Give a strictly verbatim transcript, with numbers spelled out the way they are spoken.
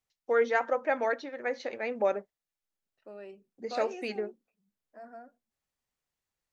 forjar a própria morte e ele vai, vai embora. Foi. Deixar Foi o filho. Aham.